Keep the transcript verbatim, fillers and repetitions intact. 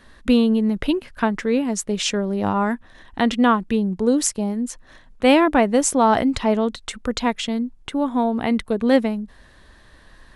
Being in the pink country, as they surely are, and not being blueskins, they are by this law entitled to protection, to a home, and good living.